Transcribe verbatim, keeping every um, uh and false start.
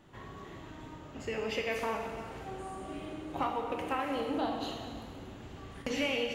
Não sei, eu vou chegar com a, com a roupa que tá ali embaixo. Gente,